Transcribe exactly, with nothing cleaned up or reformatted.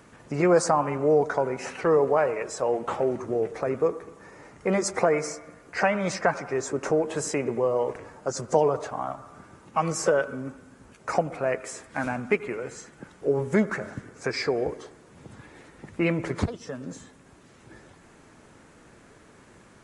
The U S Army War College threw away its old Cold War playbook. In its place, trainee strategists were taught to see the world as volatile, uncertain, complex and ambiguous, or VUCA for short. The implications